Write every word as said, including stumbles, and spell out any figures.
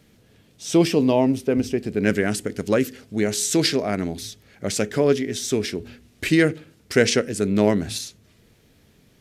Social norms demonstrated in every aspect of life. We are social animals. Our psychology is social. Peer pressure is enormous.